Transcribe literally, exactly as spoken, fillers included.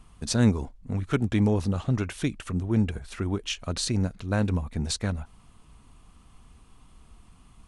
its angle, and we couldn't be more than a hundred feet from the window through which I'd seen that landmark in the scanner.